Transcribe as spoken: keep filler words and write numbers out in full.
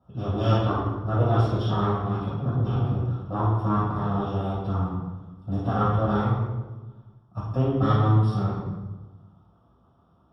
že nie je tam novinársky článok, nejaký nejaký long form, ale že je to literatúra a tým pádom sa